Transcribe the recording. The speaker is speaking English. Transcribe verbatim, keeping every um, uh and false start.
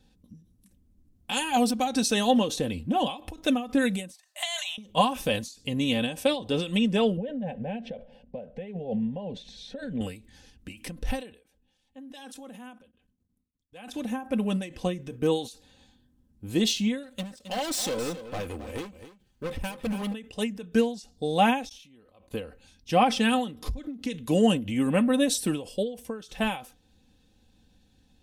I was about to say almost any. No, I'll put them out there against any offense in the N F L. Doesn't mean they'll win that matchup, but they will most certainly be competitive. And that's what happened. That's what happened when they played the Bills this year. And it's also, by the way, what happened when they played the Bills last year up there. Josh Allen couldn't get going. Do you remember this? Through the whole first half.